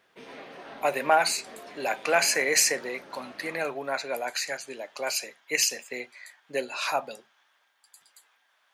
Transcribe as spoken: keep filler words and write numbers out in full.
Además, la clase S D contiene algunas galaxias de la clase S C del Hubble.